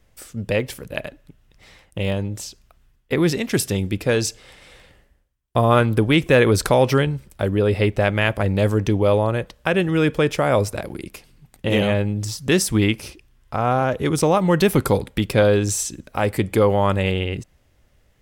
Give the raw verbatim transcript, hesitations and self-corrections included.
begged for that. And it was interesting because on the week that it was Cauldron, I really hate that map. I never do well on it. I didn't really play Trials that week. And yeah. this week, uh, it was a lot more difficult because I could go on a